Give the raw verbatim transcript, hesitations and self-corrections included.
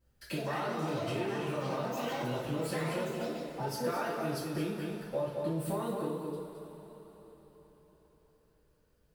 इसके बाद हमें jail drama Lucknow central, the sky is pink और तूफान को